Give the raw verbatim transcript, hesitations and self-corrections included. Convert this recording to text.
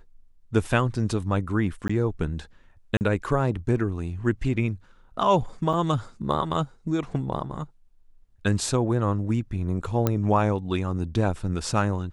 The fountains of my grief reopened, and I cried bitterly, repeating, "Oh, Mama, Mama, little Mama," and so went on weeping and calling wildly on the deaf and the silent.